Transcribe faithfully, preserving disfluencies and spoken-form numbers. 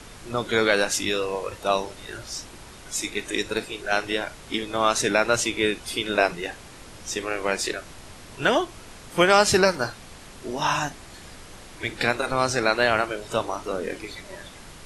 no creo que haya sido Estados Unidos. Así que estoy entre Finlandia y Nueva Zelanda, así que Finlandia. Siempre me parecieron. ¿No? Fue Nueva Zelanda. What? Me encanta Nueva Zelanda y ahora me gusta más todavía. Qué genial.